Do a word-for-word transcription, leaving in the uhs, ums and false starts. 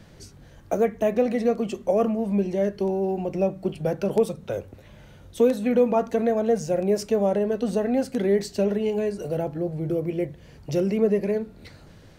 अगर टैकल की जगह कुछ और मूव मिल जाए तो मतलब कुछ बेहतर हो सकता है। सो इस वीडियो में बात करने वाले हैं जर्नियस के बारे में। तो जर्नियस की रेट्स चल रही हैं गाइस, अगर आप लोग वीडियो अभी लेट जल्दी में देख रहे हैं